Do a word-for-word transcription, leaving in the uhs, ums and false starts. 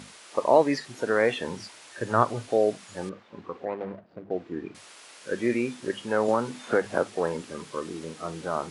But all these considerations could not withhold him from performing a simple duty, a duty which no one could have blamed him for leaving undone.